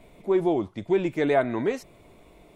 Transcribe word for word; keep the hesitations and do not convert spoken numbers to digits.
quei volti, quelli che le hanno messe,